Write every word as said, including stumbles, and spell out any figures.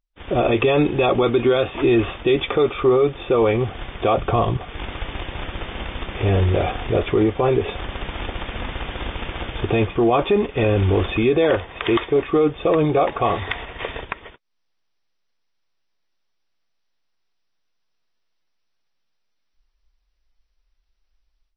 Uh, again, that web address is stagecoach road sewing dot com, and uh, that's where you'll find us. So thanks for watching, and we'll see you there, stagecoach road sewing dot com.